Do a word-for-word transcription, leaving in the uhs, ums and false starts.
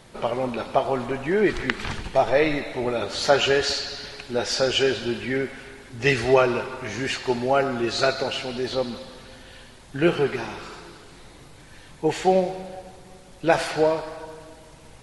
Parlant de la parole de Dieu, et puis pareil pour la sagesse, la sagesse de Dieu dévoile jusqu'au moelle les intentions des hommes. Le regard. Au fond, la foi